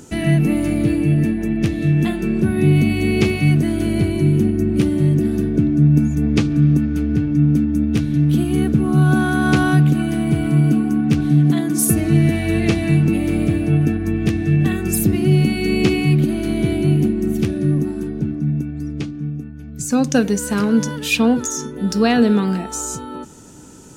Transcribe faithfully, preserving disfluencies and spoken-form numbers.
Salt of the Sound chante Dwell Among Us.